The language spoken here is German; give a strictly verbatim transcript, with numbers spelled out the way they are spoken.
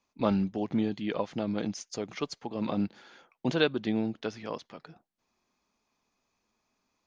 Man bot mir die Aufnahme ins Zeugenschutzprogramm an, unter der Bedingung, dass ich auspacke.